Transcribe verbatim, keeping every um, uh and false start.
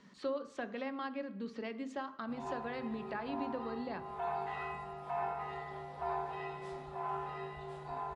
So सगळे मागीर दुसऱ्या दिसा आमी सगळे मिठाई बी दवरल्या.